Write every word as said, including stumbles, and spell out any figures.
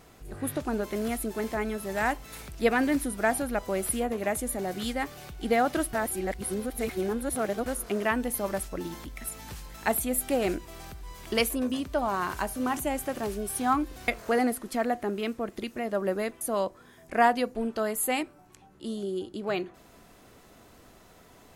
justo cuando tenía cincuenta años de edad, llevando en sus brazos la poesía de Gracias a la Vida y de otros en grandes obras políticas. Así es que les invito a, a sumarse a esta transmisión. Pueden escucharla también por doble u doble u doble u punto radio punto es y, y bueno,